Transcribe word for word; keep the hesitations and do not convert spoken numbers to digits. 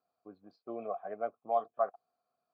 وسبيستون والحاجات دي، أنا كنت باقعد أتفرج